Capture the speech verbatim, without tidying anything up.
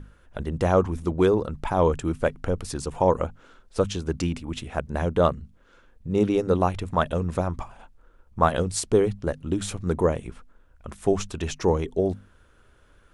and endowed with the will and power to effect purposes of horror, such as the deed which he had now done, nearly in the light of my own vampire, my own spirit let loose from the grave, and forced to destroy all